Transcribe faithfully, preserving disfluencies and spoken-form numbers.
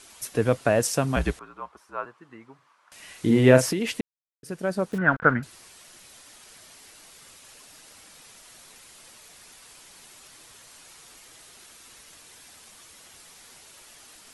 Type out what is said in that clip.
Você teve a peça, mas depois eu dou uma pesquisada e te digo. E assiste, você traz sua opinião pra mim.